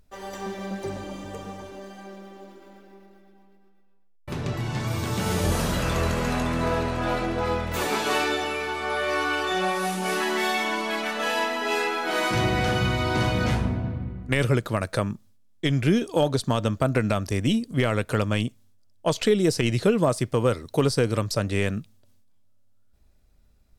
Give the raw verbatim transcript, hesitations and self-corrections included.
நேயர்களுக்கு வணக்கம். இன்று ஆகஸ்ட் மாதம் பன்னிரெண்டாம் தேதி வியாழக்கிழமை. ஆஸ்திரேலிய செய்திகள் வாசிப்பவர் குலசேகரம் சஞ்சயன்.